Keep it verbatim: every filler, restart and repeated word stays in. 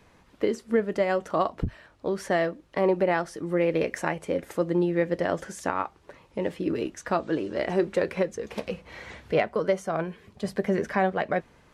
this Riverdale top. Also, anybody else really excited for the new Riverdale to start in a few weeks? Can't believe it. Hope Jughead's okay. But yeah, I've got this on just because it's kind of like my